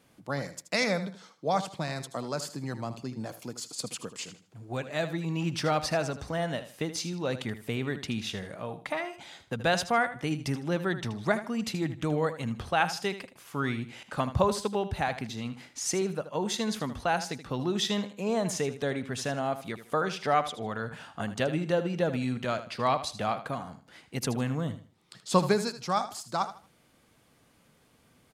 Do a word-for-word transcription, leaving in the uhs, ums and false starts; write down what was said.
brands. And watch plans are less than your monthly Netflix subscription. Whatever you need, Drops has a plan that fits you like your favorite t-shirt, okay? The best part, they deliver directly to your door in plastic-free, compostable packaging, save the oceans from plastic pollution, and save thirty percent off your first Drops order on w w w dot drops dot com. It's a win-win. So visit drops dot com.